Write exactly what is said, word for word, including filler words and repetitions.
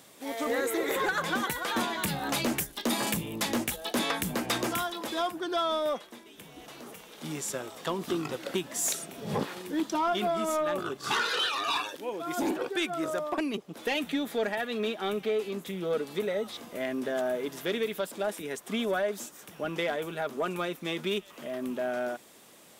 He is uh, counting the pigs in his language. Whoa, this is a pig, it's a bunny. Thank you for having me, Anke, into your village. And uh, it is very, very first class. He has three wives. One day I will have one wife maybe. And uh,